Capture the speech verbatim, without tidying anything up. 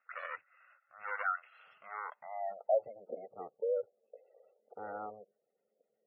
Okay, and go down here, um, I think you can get right there. Um,